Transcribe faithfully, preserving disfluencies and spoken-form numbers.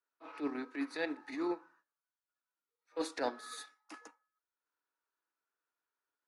to represent view frustums.